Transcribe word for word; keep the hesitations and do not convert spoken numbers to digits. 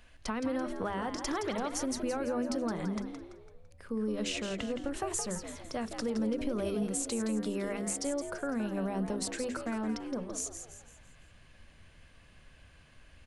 Time enough, lad, time enough, since we are going to land, coolly assured the professor, deftly manipulating the steering gear and still currying around those tree-crowned hills.